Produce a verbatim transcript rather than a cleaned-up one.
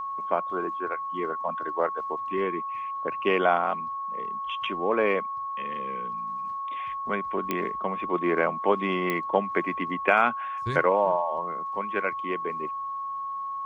il fatto delle gerarchie per quanto riguarda i portieri, perché la, eh, ci vuole, eh, come si può dire, come si può dire, un po' di competitività, sì. Però con gerarchie ben definite.